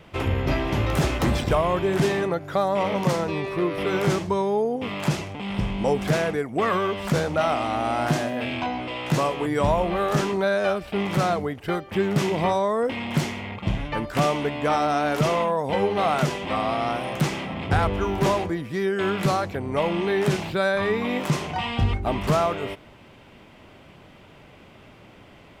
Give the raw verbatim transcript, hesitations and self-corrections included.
We started in a common crucible. Most had it worse than I, but we all learned lessons that we took to heart and come to guide our whole lives by. After all these years, I can only say I'm proud to